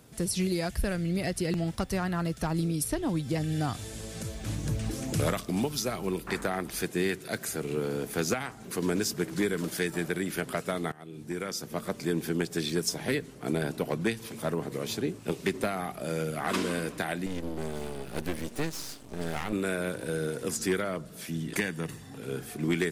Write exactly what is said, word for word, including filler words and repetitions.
تسجيل أكثر من مئة ألف منقطع عن التعليم سنويا. رقم مفزع، والانقطاع عند الفتيات أكثر فزع. فما نسبة كبيرة من فتيات الريف انقطعنا عن الدراسة فقط لأن فما تسجيلات صحية أنا تقعد به في القرن واحد وعشرين. انقطاع عن تعليم أدو فيتاس، عن اضطراب في كادر في الولايات